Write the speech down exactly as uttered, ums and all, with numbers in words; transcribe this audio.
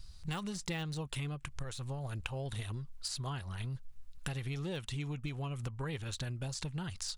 Now this damsel came up to Percival and told him, smiling, that if he lived he would be one of the bravest and best of knights.